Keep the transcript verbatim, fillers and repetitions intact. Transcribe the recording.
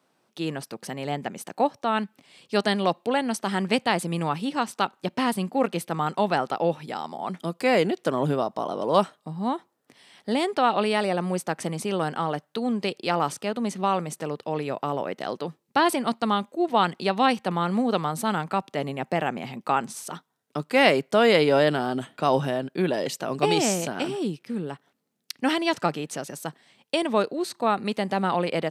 kiinnostukseni lentämistä kohtaan, joten loppulennosta hän vetäisi minua hihasta ja pääsin kurkistamaan ovelta ohjaamoon. Okei, nyt on ollut hyvää palvelua. Oho. Lentoa oli jäljellä muistaakseni silloin alle tunti ja laskeutumisvalmistelut oli jo aloiteltu. Pääsin ottamaan kuvan ja vaihtamaan muutaman sanan kapteenin ja perämiehen kanssa. Okei, toi ei ole enää kauhean yleistä, onko ei, missään? Ei, kyllä. No hän jatkaakin itse asiassa. En voi uskoa, miten tämä oli edes